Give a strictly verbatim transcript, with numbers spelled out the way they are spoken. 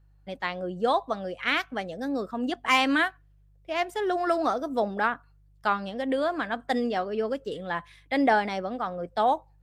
này toàn người dốt và người ác và những cái người không giúp em á, thì em sẽ luôn luôn ở cái vùng đó. Còn những cái đứa mà nó tin vào vô cái chuyện là trên đời này vẫn còn người tốt,